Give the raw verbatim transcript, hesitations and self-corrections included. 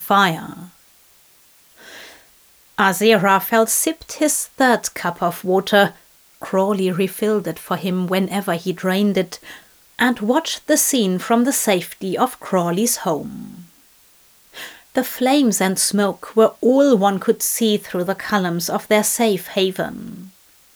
fire. Aziraphale sipped his third cup of water. Crawley refilled it for him whenever he drained it, and watched the scene from the safety of Crawley's home. The flames and smoke were all one could see through the columns of their safe haven.